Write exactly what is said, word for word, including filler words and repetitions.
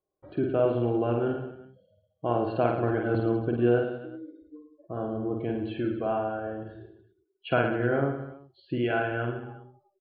two thousand eleven. Uh, the stock market hasn't opened yet. Um, I'm looking to buy Chimera, C I M.